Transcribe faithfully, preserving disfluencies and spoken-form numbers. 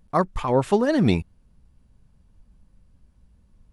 our powerful enemy.